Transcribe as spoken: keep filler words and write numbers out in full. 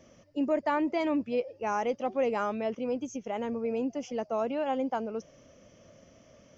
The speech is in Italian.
Importante non piegare troppo le gambe, altrimenti si frena il movimento oscillatorio rallentando lo